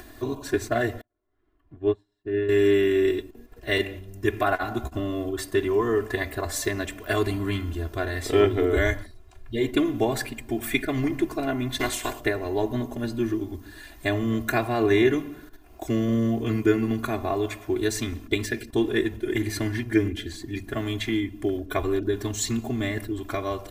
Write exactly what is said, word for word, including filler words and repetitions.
Logo que você sai, você é deparado com o exterior, tem aquela cena tipo Elden Ring, aparece uhum. no lugar. E aí tem um boss que tipo, fica muito claramente na sua tela, logo no começo do jogo. É um cavaleiro com andando num cavalo, tipo, e assim, pensa que todo, eles são gigantes. Literalmente, pô, o cavaleiro deve ter uns cinco metros, o cavalo